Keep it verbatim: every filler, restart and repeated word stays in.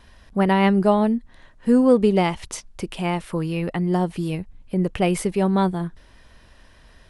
When I am gone, who will be left to care for you and love you in the place of your mother?